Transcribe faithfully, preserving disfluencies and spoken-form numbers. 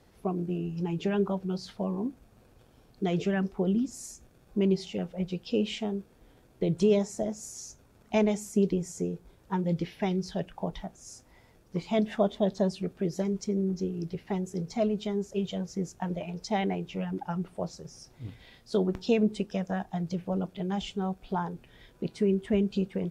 from the Nigerian Governors Forum, Nigerian Police, Ministry of Education, the D S S, N S C D C, and the Defense Headquarters. The headquarters representing the Defense Intelligence Agencies and the entire Nigerian Armed Forces. Mm. So we came together and developed a national plan between twenty twenty